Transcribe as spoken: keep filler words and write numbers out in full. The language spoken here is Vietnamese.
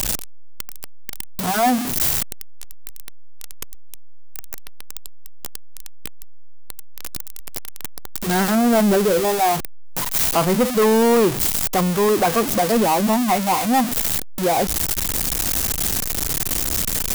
Đó. Đó, nên bởi vậy nên là bà phải giúp tôi. Chồng tôi, bà có bà có giỏi món hải sản không? Giỏi.